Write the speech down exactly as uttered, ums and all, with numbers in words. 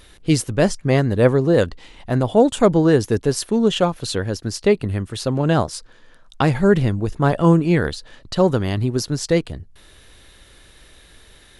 He's the best man that ever lived, and the whole trouble is that this foolish officer has mistaken him for someone else. I heard him with my own ears tell the man he was mistaken.